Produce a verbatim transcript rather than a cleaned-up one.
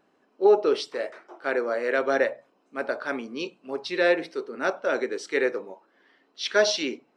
王として彼は選ばれ、また神に用いられる人となったわけですけれども、しかし